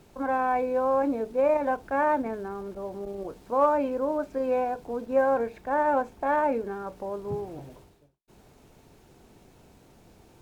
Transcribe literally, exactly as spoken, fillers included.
В районе в белокаменном дому свои русые кудерышка оставив на полу.